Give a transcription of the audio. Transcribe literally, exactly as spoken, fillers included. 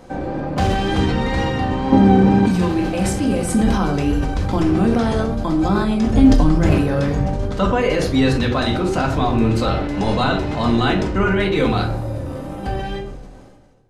You're with S B S Nepali on mobile, online and on radio. तपाईं S B S Nepali को साथमा हुनुहुन्छ mobile, online र रेडियोमा।